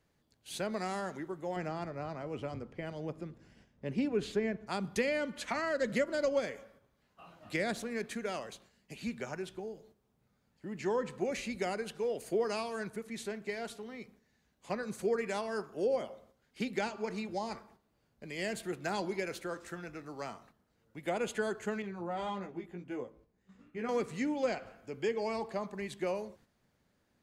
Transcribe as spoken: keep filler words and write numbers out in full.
seminar, and we were going on and on. I was on the panel with him, and he was saying, I'm damn tired of giving it away. Gasoline at two dollars. And he got his goal. Through George Bush, he got his goal, four dollars and fifty cents gasoline, one hundred forty dollars oil. He got what he wanted. And the answer is now we got to start turning it around. We got to start turning it around, and we can do it. You know, if you let the big oil companies go,